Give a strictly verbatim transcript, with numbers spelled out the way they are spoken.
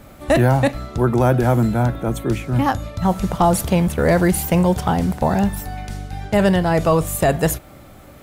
Yeah, we're glad to have him back, that's for sure. Yeah, Healthy Paws came through every single time for us. Evan and I both said this.